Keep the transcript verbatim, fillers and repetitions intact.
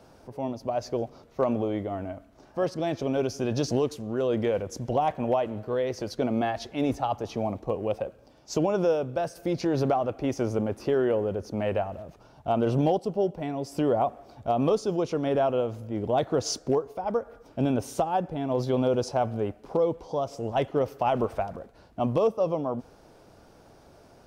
performance bicycle from Louis Garneau. First glance, you'll notice that it just looks really good. It's black and white and gray, so it's going to match any top that you want to put with it. So one of the best features about the piece is the material that it's made out of. Um, there's multiple panels throughout, uh, most of which are made out of the Lycra Sport fabric. And then the side panels, you'll notice, have the Pro Plus Lycra fiber fabric. Now both of them are